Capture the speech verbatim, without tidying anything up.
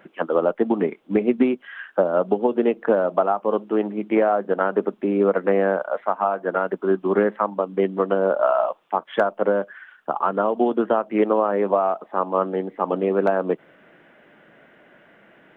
කැඳවලා තිබුණේ. මෙහිදී බොහෝ දිනක් බලාපොරොත්තුෙන් හිටියා ජනාධිපතිවරණය සහ ජනාධිපති ධුරය සම්බන්ධයෙන් වන පක්ෂ අතර අනවබෝධතා තියෙනවා. ඒවා සාමාන්‍යයෙන් සමනය වෙලා